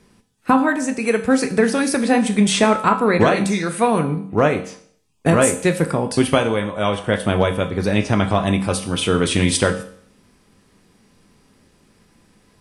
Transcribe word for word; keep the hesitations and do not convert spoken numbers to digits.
How hard is it to get a person? There's only so many times you can shout operator right. into your phone. Right. That's right. difficult. Which, by the way, it always cracks my wife up because anytime I call any customer service, you know, you start